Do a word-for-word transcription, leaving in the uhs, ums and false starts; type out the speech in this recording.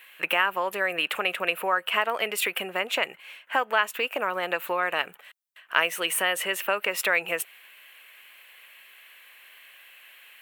The gavel during the twenty twenty-four Cattle Industry Convention, held last week in Orlando, Florida. Isley says his focus during his